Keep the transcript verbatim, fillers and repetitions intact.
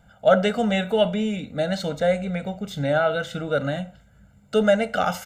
और देखो मेरे को अभी मैंने सोचा है कि मेरे को कुछ नया अगर शुरू करना है तो मैंने काफ़ी